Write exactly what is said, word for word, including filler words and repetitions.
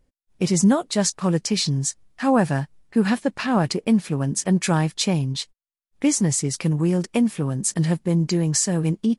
It is not just politicians, however, who have the power to influence and drive change. Businesses can wield influence and have been doing so in each